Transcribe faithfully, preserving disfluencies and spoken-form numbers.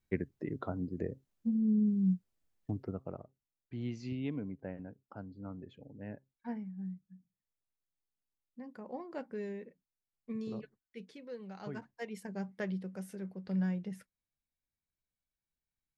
けるっていう感じで。うん。本当だから、ビージーエム みたいな感じなんでしょうね。はいはいはい。なんか音楽によって気分が上がったり下がったりとかすることないですか？